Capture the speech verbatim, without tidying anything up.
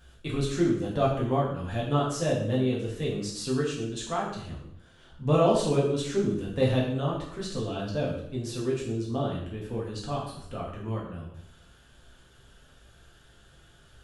It was true that Doctor Martineau had not said many of the things Sir Richmond described to him, but also it was true that they had not crystallized out in Sir Richmond's mind before his talks with Doctor Martineau.